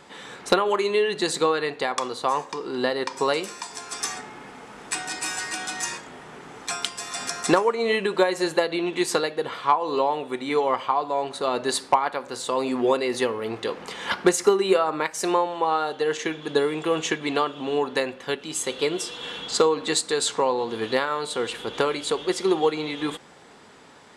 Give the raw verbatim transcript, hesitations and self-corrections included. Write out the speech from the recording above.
So now what you need to just go ahead and tap on the song, let it play. Now what you need to do, guys, is that you need to select that how long video or how long uh, this part of the song you want is your ringtone. Basically uh, maximum uh, there should be, the ringtone should be not more than thirty seconds. So just uh, scroll all the way down, search for thirty. So basically what you need to do